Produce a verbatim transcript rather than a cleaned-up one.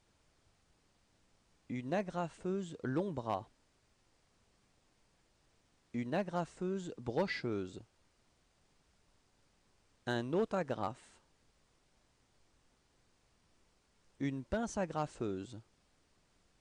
Une agrafeuse long bras. Une agrafeuse brocheuse. Un autographe. Une pince agrafeuse.